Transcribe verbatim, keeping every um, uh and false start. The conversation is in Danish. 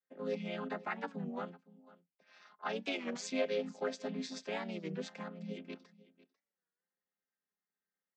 Øh, der banker på muren. Og i det han ser det, ryster lyset stærne i vindueskarmen helt vildt.